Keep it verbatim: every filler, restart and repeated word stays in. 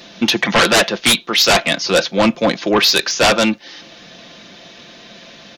to convert that to feet per second. So that's one point four six seven.